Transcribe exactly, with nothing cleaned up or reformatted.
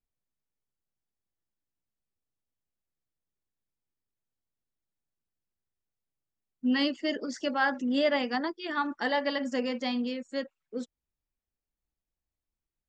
नहीं, फिर उसके बाद ये रहेगा ना कि हम अलग अलग जगह जाएंगे फिर। उस